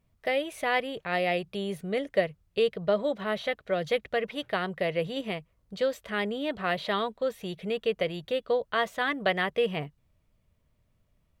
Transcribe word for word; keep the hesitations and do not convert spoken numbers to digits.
कई सारी आई आई टीज़ मिलकर एक बहुभाषक प्रोजेक्ट पर भी काम कर रही हैं, जो स्थानीय भाषाओं को सीखने के तरीके को आसान बनाते हैं।